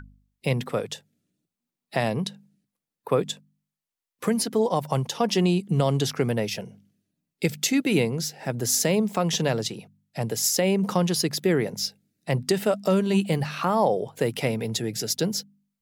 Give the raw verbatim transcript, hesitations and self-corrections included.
end quote. And, quote, principle of ontogeny non-discrimination. If two beings have the same functionality and the same conscious experience and differ only in how they came into existence,